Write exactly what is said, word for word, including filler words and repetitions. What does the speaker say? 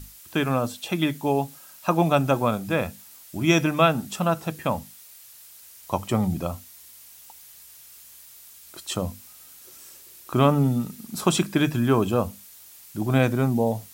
부터 일어나서 책 읽고 학원 간다고 하는데 우리 애들만 천하태평. 걱정입니다. 그쵸. 그런 소식들이 들려오죠. 누구네 애들은 뭐